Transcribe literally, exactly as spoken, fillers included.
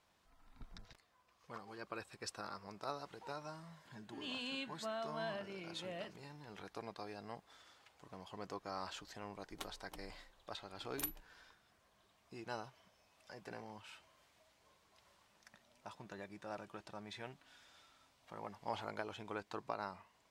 Bueno, pues ya parece que está montada, apretada, el tubo lo puesto, el gasoil también, el retorno todavía no, porque a lo mejor me toca succionar un ratito hasta que pasa el gasoil. Y nada, ahí tenemos la junta ya quitada del colector de admisión, pero bueno, vamos a arrancarlo sin colector para